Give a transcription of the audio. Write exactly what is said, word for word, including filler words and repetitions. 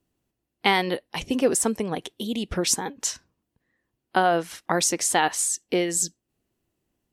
And I think it was something like eighty percent of our success is